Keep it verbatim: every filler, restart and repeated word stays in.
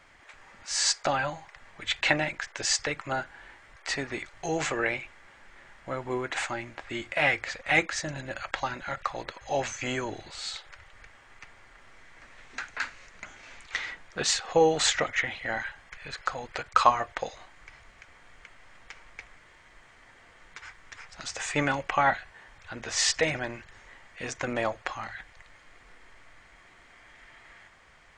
style which connects the stigma to the ovary, where we would find the eggs. Eggs in a plant are called ovules. This whole structure here is called the carpel. That's the female part, and the stamen is the male part.